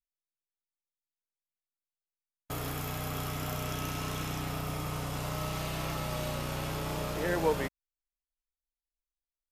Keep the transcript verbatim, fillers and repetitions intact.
Here will be